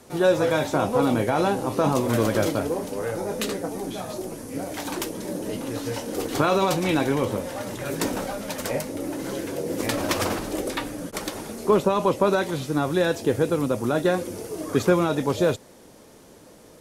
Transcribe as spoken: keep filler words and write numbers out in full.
δύο χιλιάδες δεκαεπτά θα είναι μεγάλα, αυτά θα δούμε το δεκαεπτά. σαράντα βαθμίνα ακριβώς τώρα. Κώστα, όπως πάντα, άκλεισα στην αυλία έτσι και φέτος με τα πουλάκια. Πιστεύω να εντυπωσιάσει.